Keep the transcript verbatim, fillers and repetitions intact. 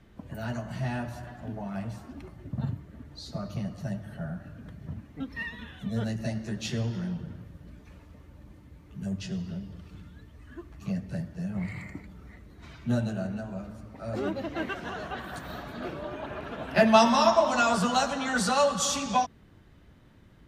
And I don't have a wife, so I can't thank her. And then they thank their children. No children. Can't thank them. None that I know of. Uh, and my mama, when I was eleven years old, she bought